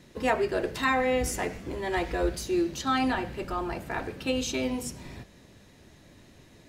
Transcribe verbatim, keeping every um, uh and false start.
Yeah, we go to Paris, I, and then I go to China, I pick all my fabrications.